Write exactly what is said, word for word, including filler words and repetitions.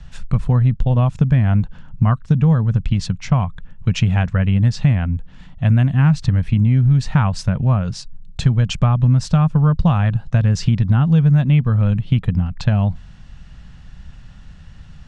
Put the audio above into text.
before he pulled off the band, marked the door with a piece of chalk, which he had ready in his hand, and then asked him if he knew whose house that was, to which Baba Mustapha replied that as he did not live in that neighborhood, he could not tell.